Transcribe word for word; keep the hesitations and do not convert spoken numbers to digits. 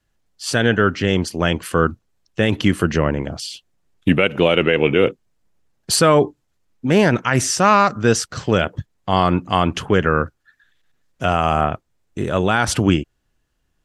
Senator James Lankford, thank you for joining us. You bet. Glad to be able to do it. So, man, I saw this clip on on Twitter uh, last week